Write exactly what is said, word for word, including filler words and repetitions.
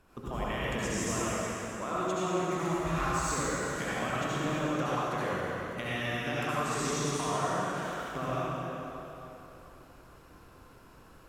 The point is, it's like, why would you want to become a pastor? And why don't you become a doctor? And that conversation was hard, but